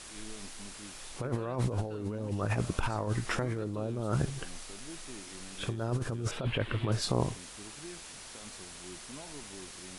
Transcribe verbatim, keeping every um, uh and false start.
Whenever of the Holy Realm I have the power to treasure in my mind, shall now become the subject of my song.